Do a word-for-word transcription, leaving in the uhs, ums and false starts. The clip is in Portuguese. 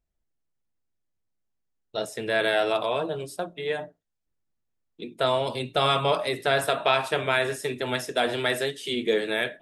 Da Cinderela. Olha, não sabia. Então, então, é mo- então essa parte é mais assim, tem umas cidades mais antigas, né?